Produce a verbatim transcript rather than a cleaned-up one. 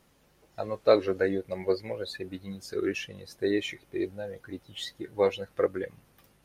Оно также дает нам возможность объединиться в решении стоящих перед нами критически важных проблем.